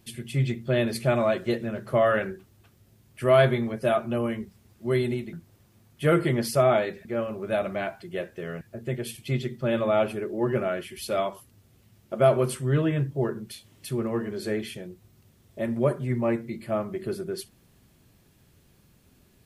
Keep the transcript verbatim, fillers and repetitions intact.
strategic plan is kind of like getting in a car and driving without knowing where you need to. Joking aside, going without a map to get there. I think a strategic plan allows you to organize yourself about what's really important to an organization and what you might become because of this.